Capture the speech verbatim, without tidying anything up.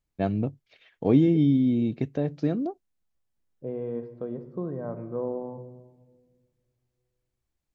Ando. Oye, ¿y qué estás estudiando? Eh, estoy estudiando